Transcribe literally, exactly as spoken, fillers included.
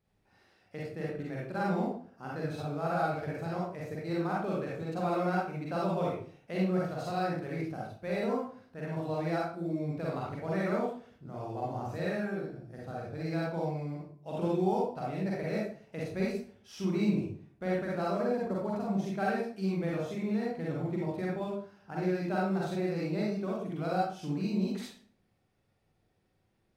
Este primer tramo, antes de saludar al jerezano Ezequiel Matos de Flecha Valona, invitados hoy en nuestra sala de entrevistas, pero tenemos todavía un tema más que poneros. Nos vamos a hacer esta despedida con otro dúo, también de Jerez, Space Surini, perpetradores de propuestas musicales inverosímiles que en los últimos tiempos han ido editando una serie de inéditos titulada Surinix,